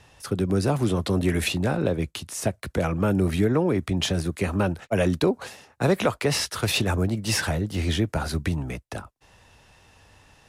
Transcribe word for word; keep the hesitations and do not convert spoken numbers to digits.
de Mozart, vous entendiez le final avec Itzhak Perlman au violon et Pinchas Zuckerman à l'alto, avec l'Orchestre Philharmonique d'Israël dirigé par Zubin Mehta.